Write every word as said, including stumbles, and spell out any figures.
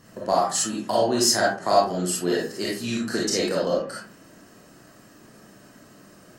box we always had problems with, if you could take a look.